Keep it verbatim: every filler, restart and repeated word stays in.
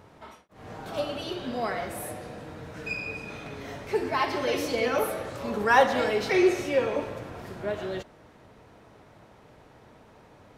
Katie Morris. Congratulations. Congratulations. Thank you. Congratulations.